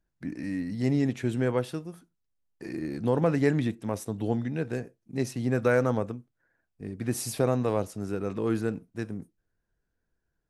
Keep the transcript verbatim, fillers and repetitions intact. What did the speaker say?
Bir- e, Yeni yeni çözmeye başladık. E, Normalde gelmeyecektim aslında doğum gününe de. Neyse yine dayanamadım. E, Bir de siz falan da varsınız herhalde. O yüzden dedim